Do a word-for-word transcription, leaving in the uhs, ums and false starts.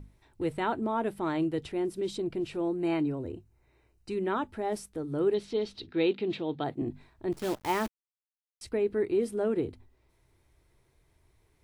without modifying the transmission control manually. Do not press the Load Assist grade control button until after the scraper is loaded.